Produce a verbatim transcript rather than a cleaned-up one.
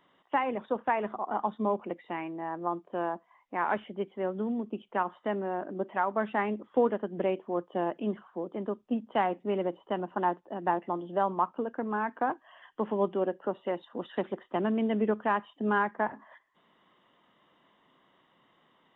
veilig, zo veilig als mogelijk zijn. Uh, want uh, ja, als je dit wil doen, moet digitaal stemmen betrouwbaar zijn voordat het breed wordt uh, ingevoerd. En tot die tijd willen we het stemmen vanuit het uh, buitenland dus wel makkelijker maken. Bijvoorbeeld door het proces voor schriftelijk stemmen minder bureaucratisch te maken.